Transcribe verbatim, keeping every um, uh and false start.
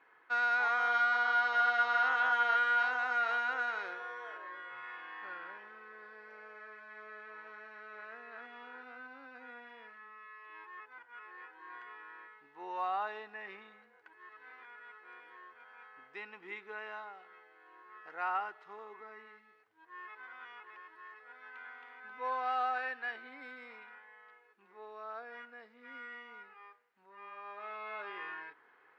वो आए नहीं, दिन भी गया रात हो गई। वो आए नहीं, वो आए नहीं, वो आए नहीं।